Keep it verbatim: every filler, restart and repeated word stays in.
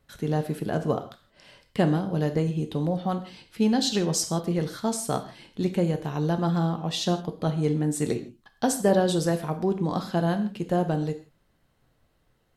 اختلاف في الأذواق، كما ولديه طموح في نشر وصفاته الخاصة لكي يتعلمها عشاق الطهي المنزلي. أصدر جوزيف عبود مؤخرا كتابا